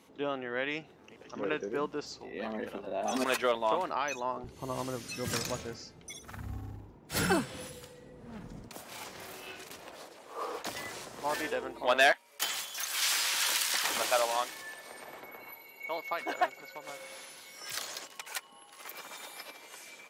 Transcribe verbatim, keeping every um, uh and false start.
Dylan, you ready? I'm gonna Wait, build this. Yeah, I'm ready for that. I'm gonna draw long. Throw an eye long. Hold on, I'm gonna build this. Watch this. Lobby, Devin. One there. Let that along. Don't fight, Devin. This one, man.